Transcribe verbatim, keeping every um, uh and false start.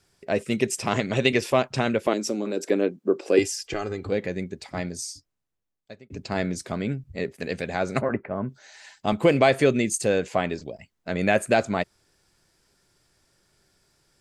I think it's time. I think it's fi- time to find someone that's going to replace Jonathan Quick. I think the time is, I think the time is coming if if it hasn't already come. Um, Quinton Byfield needs to find his way. I mean, that's that's my.